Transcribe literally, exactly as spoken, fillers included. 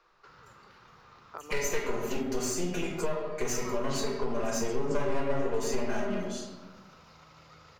Este conflicto cíclico que se conoce como la Segunda Guerra de los Cien Años.